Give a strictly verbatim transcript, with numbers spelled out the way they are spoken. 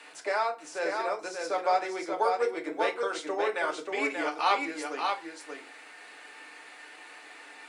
Scout and says, you know, this is somebody we can work with, we can make her story. Now, the media, obviously, obviously.